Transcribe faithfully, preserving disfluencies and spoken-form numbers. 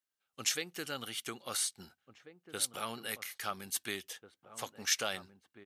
und schwenkte dann Richtung Osten. Das Brauneck kam ins Bild, Fockenstein,